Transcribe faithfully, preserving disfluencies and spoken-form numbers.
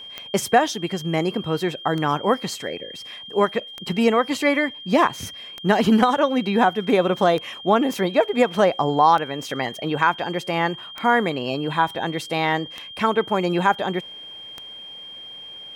especially because many composers are not orchestrators. Or, to be an orchestrator, yes. Not, not only do you have to be able to play one instrument, you have to be able to play a lot of instruments, and you have to understand harmony, and you have to understand counterpoint, and you have to understand